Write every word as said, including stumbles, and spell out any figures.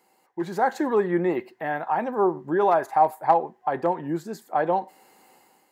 which is actually really unique. And I never realized how, how I don't use this. I don't,